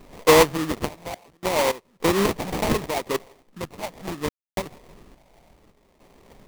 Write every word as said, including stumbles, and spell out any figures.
who you cannot know. It looks and sounds like it. The question is,